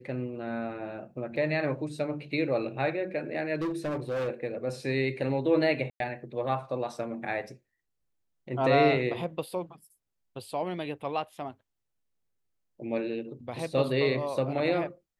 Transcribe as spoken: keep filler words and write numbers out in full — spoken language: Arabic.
كان آه، في مكان يعني ما فيهوش سمك كتير ولا حاجة، كان يعني يا دوب سمك صغير كده، بس كان الموضوع ناجح يعني، كنت بعرف أطلع سمك عادي. أنت انا إيه؟ بحب الصيد بس بس عمري ما جيت طلعت سمك. أمال كنت بحب بتصطاد اصطاد إيه؟ اه بتصطاد انا بحب. مية؟